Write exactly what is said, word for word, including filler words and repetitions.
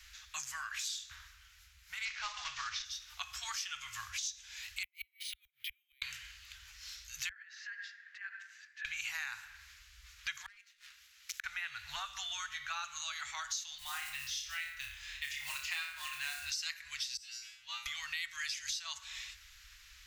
a verse, maybe a couple of verses, a portion of a verse. In, in so doing, there is such depth to be had. The great commandment, love the Lord your God with all your heart, soul, mind, and strength. And if you want to tap onto that in a second, which is this, love your neighbor as yourself.